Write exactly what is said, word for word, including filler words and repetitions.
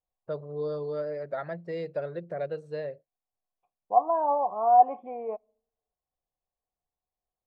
طب وعملت ايه؟ تغلبت على ده ازاي؟ والله هو قالت لي